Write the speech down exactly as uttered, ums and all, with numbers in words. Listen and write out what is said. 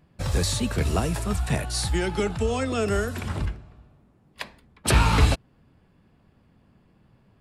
The Secret Life of Pets. Be a good boy, Leonard.